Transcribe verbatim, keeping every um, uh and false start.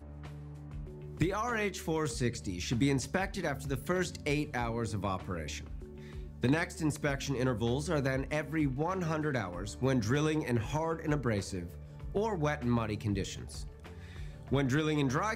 The R H four sixty should be inspected after the first eight hours of operation. The next inspection intervals are then every one hundred hours when drilling in hard and abrasive or wet and muddy conditions. When drilling in dry